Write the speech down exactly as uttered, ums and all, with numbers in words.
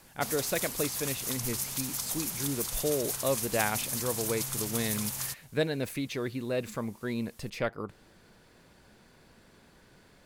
After a second-place finish in his heat, Sweet drew the pole of the dash and drove away for the win. Then in the feature, he led from green to checkered.